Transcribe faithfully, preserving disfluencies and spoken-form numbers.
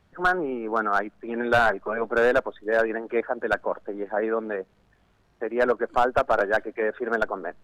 Y bueno, ahí tienen la, el código prevé la posibilidad de ir en queja ante la Corte, y es ahí donde sería lo que falta para ya que quede firme la condena.